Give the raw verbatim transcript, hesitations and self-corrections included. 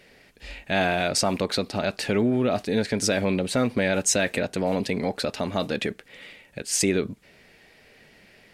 Eh, samt också att jag tror att, jag ska inte säga hundra procent, men jag är rätt säker att det var någonting också att han hade typ ett sido